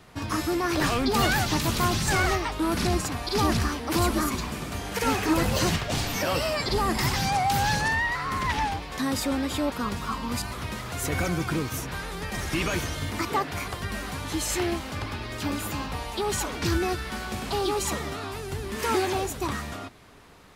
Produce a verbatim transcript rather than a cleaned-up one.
危ない。いや、戦い中のローテーション。いや、防御する。いや、対象の評価を下放した。セカンドクローズ。ディバイド。アタック。奇襲。強制。よいしょ。ダメ。え、よいしょ。同盟ステラ。